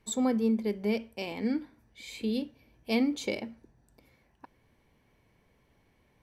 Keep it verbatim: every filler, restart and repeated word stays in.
o sumă dintre D N și N C.